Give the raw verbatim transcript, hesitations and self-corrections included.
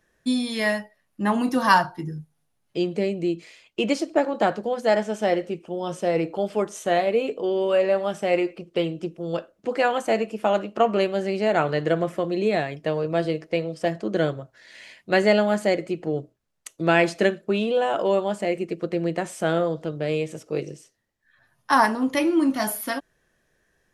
ia, não muito rápido. Entendi. E deixa eu te perguntar, tu considera essa série tipo uma série comfort série ou ela é uma série que tem tipo um... Porque é uma série que fala de problemas em geral, né? Drama familiar. Então eu imagino que tem um certo drama. Mas ela é uma série tipo mais tranquila ou é uma série que tipo tem muita ação também, essas coisas? Ah, não tem muita ação,